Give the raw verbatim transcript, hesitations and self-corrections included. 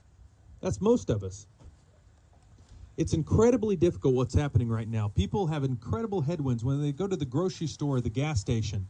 That's most of us. It's incredibly difficult what's happening right now. People have incredible headwinds when they go to the grocery store or the gas station.